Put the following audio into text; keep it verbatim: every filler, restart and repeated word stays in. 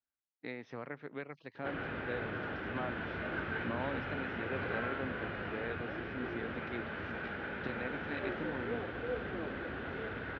Eh, se va a refe ver reflejada en los empleos, los malos, ¿no? Esta necesidad de tener algo entre tus dedos, esta necesidad de que tener ese ese movimiento.